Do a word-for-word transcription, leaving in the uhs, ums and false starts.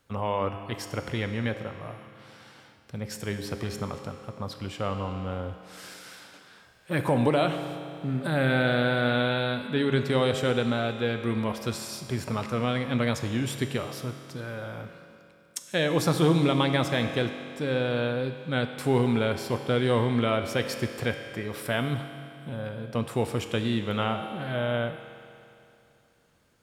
man har extra premium heter den, va? Den extra ljusa pilsnermalten. Att man skulle köra någon eh, kombo där. Mm. Eh, det gjorde inte jag. Jag körde med Brewmasters pilsnermalt. Det var ändå ganska ljus tycker jag. Så att, eh, och sen så humlar man ganska enkelt eh, med två humlesorter. Jag humlar sextio, trettio och fem. Eh, de två första givorna. Eh,